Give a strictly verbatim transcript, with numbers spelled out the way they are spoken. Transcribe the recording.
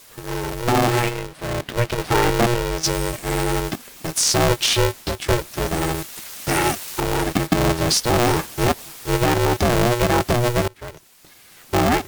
buying for twenty-five bucks, and it's so cheap to trip for them that a lot of people just, oh yeah, yep, you got it out there, we'll get out there, we're gonna trip. Alright,